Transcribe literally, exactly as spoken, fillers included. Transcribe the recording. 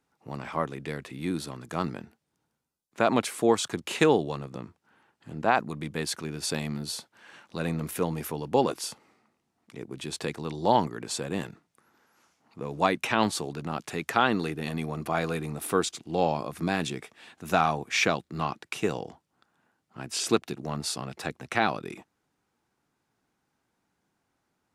one I hardly dared to use on the gunmen. That much force could kill one of them, and that would be basically the same as letting them fill me full of bullets. It would just take a little longer to set in. The White Council did not take kindly to anyone violating the first law of magic, thou shalt not kill. I'd slipped it once on a technicality.